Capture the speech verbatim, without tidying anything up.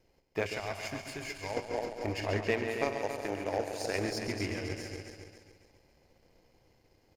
Der Scharfschütze schraubt den Schalldämpfer auf den Lauf seines Gewehres.